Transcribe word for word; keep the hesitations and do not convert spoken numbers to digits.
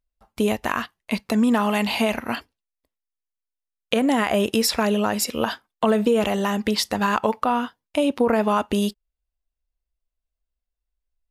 tietää, että minä olen Herra. Enää ei israelilaisilla ole vierellään pistävää okaa, ei purevaa piikkiä.